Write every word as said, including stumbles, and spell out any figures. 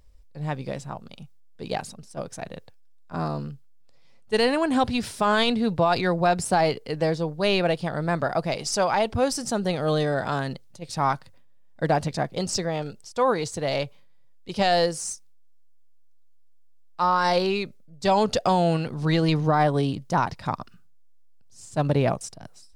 and have you guys help me. But yes, I'm so excited. Um, did anyone help you find who bought your website? There's a way, but I can't remember. Okay, so I had posted something earlier on TikTok, or not TikTok, Instagram stories today, because I don't own really riley dot com. Somebody else does.